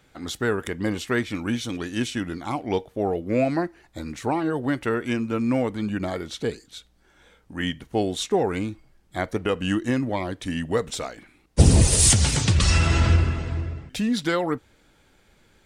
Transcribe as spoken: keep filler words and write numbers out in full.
Atmospheric Administration recently issued an outlook for a warmer and drier winter in the northern United States. Read the full story at the W N Y T website. Teasdale